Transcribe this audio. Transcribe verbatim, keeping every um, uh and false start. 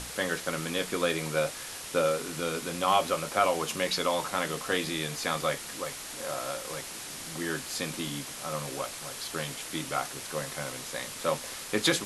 fingers kind of manipulating the, the the the knobs on the pedal, which makes it all kind of go crazy and sounds like like uh, like weird synthy, I don't know what, like strange feedback that's going kind of insane. So it's just